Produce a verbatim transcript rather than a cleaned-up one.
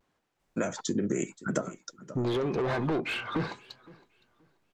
لا في الام بي اعتقد. ما بحبوش.